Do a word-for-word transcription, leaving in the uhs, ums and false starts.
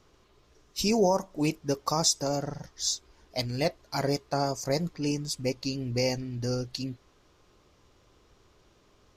He worked with the Costers and led Aretha Franklin's backing band The Kinks.